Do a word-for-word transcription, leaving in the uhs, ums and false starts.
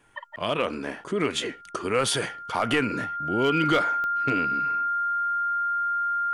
알았네. 그러지. 그러세. 가겠네. 뭔가. 흠.